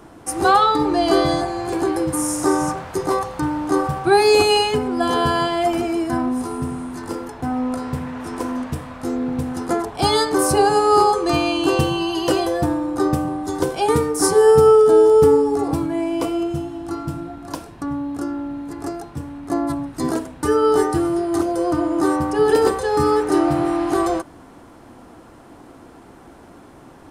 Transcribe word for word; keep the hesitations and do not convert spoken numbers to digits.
Moments breathe life into me, into me. Do do do do do do.